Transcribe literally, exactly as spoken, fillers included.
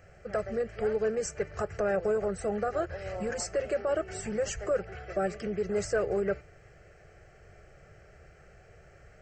Документ толук эмес деп каттабай койгон соң дагы юристтерге барып сүйлөшүп көрүп, балким бир нерсе ойлоп